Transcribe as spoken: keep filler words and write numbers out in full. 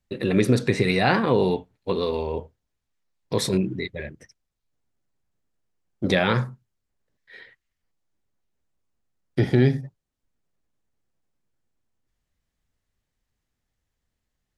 ¿La misma especialidad o, o, o son diferentes? Ya. Ujú.